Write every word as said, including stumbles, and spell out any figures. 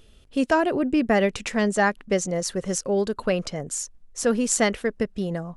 He thought it would be better to transact business with his old acquaintance, so he sent for Peppino.